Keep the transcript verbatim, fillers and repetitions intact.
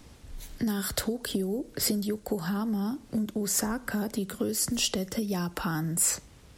Nach Tokio sind Yokohama und Osaka die größten Städte Japans.